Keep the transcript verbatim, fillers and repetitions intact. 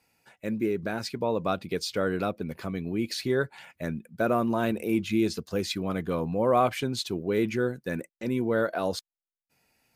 N B A basketball about to get started up in the coming weeks here, and BetOnline A G is the place you want to go. More options to wager than anywhere else.